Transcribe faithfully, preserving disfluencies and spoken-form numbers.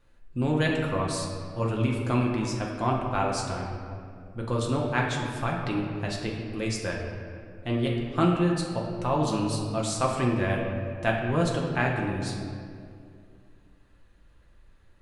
No Red Cross or relief committees have gone to Palestine because no actual fighting has taken place there, and yet hundreds of thousands are suffering there that worst of agonies.